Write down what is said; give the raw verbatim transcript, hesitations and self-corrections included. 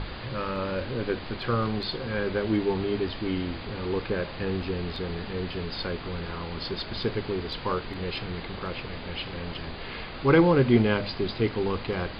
uh, the, the terms uh, that we will need as we uh, look at engines and engine cycle analysis, specifically the spark ignition and the compression ignition engine. What I want to do next is take a look at